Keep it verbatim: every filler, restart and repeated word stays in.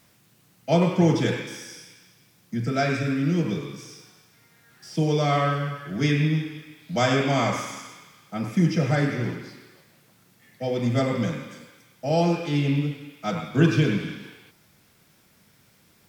Other projects utilizing renewables, solar, wind, biomass, and future hydros, power development, all aimed at bridging